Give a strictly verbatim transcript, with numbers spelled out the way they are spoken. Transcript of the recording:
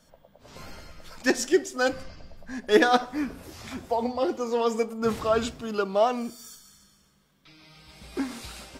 Das gibt's nicht. Ja, warum macht er sowas nicht in den Freispielen, Mann?